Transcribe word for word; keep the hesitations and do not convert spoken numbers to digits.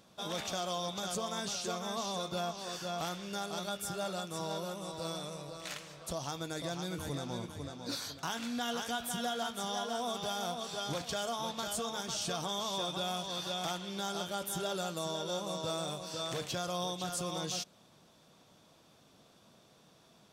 وكرامتنا الشهادة أن القتل لنا تا همه نگن نمیخونم ان القتل لنا و کرامتنا الشهاده ان القتل لنا و کرامتنا